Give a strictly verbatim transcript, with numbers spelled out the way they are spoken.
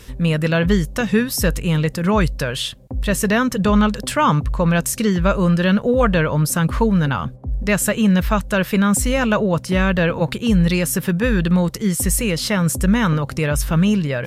meddelar Vita huset enligt Reuters. President Donald Trump kommer att skriva under en order om sanktionerna. Dessa innefattar finansiella åtgärder och inreseförbud mot I C C-tjänstemän och deras familjer.